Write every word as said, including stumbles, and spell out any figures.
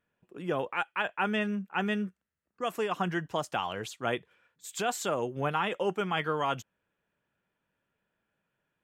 you know, I, I, I'm in I'm in roughly a hundred plus dollars, right? Just so when I open my garage